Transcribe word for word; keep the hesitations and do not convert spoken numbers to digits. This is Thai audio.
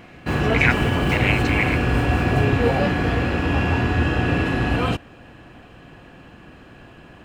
สวัสดีครับเป็นอะไรใช่ไหมครับ